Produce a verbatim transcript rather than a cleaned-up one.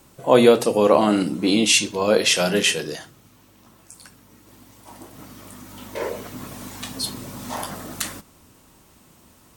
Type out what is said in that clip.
آیات قرآن به این شیوه ها اشاره شده.